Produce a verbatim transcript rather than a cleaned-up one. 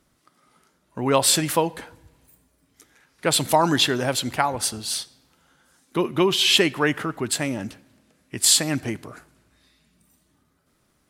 Are we all city folk? We've got some farmers here that have some calluses. Go, go shake Ray Kirkwood's hand. It's sandpaper.